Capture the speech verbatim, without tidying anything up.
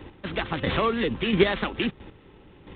Gafas de sol, lentillas, audífonos.